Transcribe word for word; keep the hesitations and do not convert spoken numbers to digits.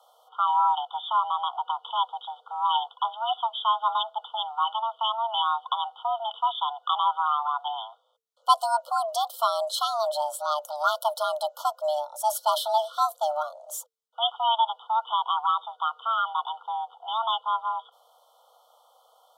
Priority to show amendment without kids, which is great, as research shows a link between regular family meals and improved nutrition and overall well-being. But the report did find challenges like lack of time to cook meals, especially healthy ones. We created a toolkit at Welch's dot com that includes meal makeovers,